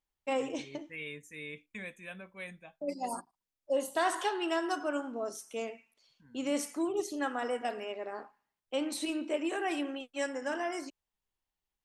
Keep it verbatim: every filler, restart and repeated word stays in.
Sí, Ok. sí, sí, me estoy dando cuenta. Mira, estás caminando por un bosque y Mm. descubres una maleta negra. En su interior hay un millón de dólares